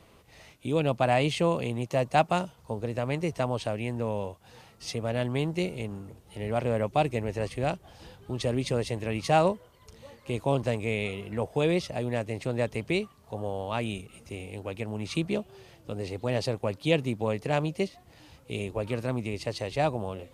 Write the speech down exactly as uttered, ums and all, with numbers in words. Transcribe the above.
Y bueno, para ello, en esta etapa, concretamente, estamos abriendo semanalmente en, en el barrio de Aeroparque, en nuestra ciudad, un servicio descentralizado que consta en que los jueves hay una atención de A T P, como hay este, en cualquier municipio, donde se pueden hacer cualquier tipo de trámites, eh, cualquier trámite que se hace allá, como